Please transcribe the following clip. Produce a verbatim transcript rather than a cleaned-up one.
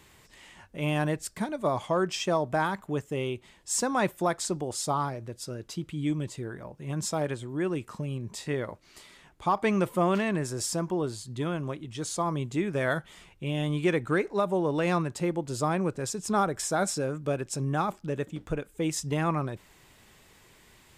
And it's kind of a hard shell back with a semi-flexible side that's a T P U material. The inside is really clean too. Popping the phone in is as simple as doing what you just saw me do there, and you get a great level of lay on the table design with this. It's not excessive, but it's enough that if you put it face down on a